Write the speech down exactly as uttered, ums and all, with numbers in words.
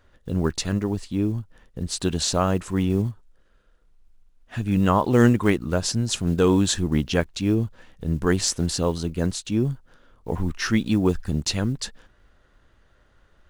and were tender with you, and stood aside for you? Have you not learned great lessons from those who reject you and brace themselves against you, or who treat you with contempt?